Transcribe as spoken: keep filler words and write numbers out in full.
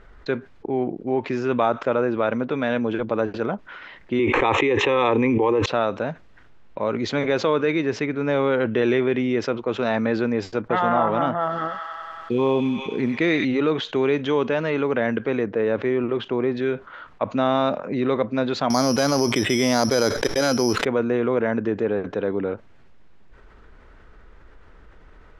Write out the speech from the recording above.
से वो, वो किसी से बात कर रहा था इस बारे में, तो मैंने मुझे पता चला कि काफ़ी अच्छा अर्निंग बहुत अच्छा आता है। और इसमें कैसा होता है कि जैसे कि तूने डिलीवरी ये सब का सुना, अमेजोन ये सब का सुना हाँ होगा हाँ ना। हाँ हाँ। तो इनके ये लोग स्टोरेज जो होता है ना, ये लोग रेंट पे लेते हैं, या फिर ये लोग स्टोरेज अपना, ये लोग अपना जो सामान होता है ना वो किसी के यहाँ पे रखते हैं ना, तो उसके बदले ये लोग रेंट देते रहते रेगुलर।